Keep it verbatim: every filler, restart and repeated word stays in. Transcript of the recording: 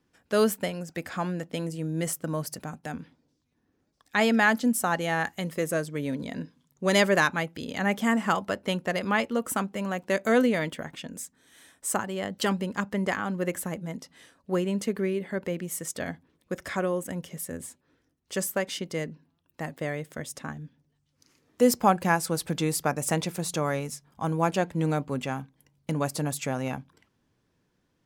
those things become the things you miss the most about them. I imagine Sadia and Fiza's reunion, whenever that might be, and I can't help but think that it might look something like their earlier interactions. Sadia jumping up and down with excitement, waiting to greet her baby sister with cuddles and kisses, just like she did that very first time. This podcast was produced by the Centre for Stories on Wajak Noongar Boodja in Western Australia.